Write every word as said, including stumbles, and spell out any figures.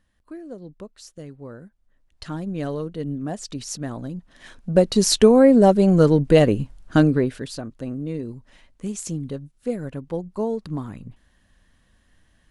Queer little books they were, time-yellowed and musty-smelling, but to story-loving little Betty, hungry for something new, they seemed a veritable gold mine.